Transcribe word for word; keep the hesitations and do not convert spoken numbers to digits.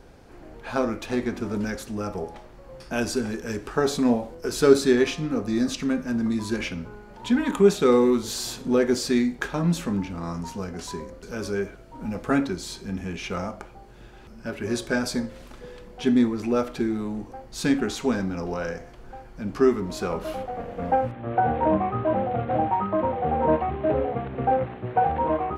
how to take it to the next level as a, a personal association of the instrument and the musician. Jimmy D'Acquisto's legacy comes from John's legacy as a, an apprentice in his shop. After his passing, Jimmy was left to sink or swim in a way and prove himself.